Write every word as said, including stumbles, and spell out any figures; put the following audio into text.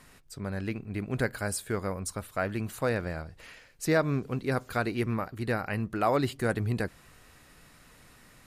Zu meiner Linken dem Unterkreisführer unserer Freiwilligen Feuerwehr. Sie haben, und ihr habt gerade eben wieder ein Blaulicht gehört im Hintergrund.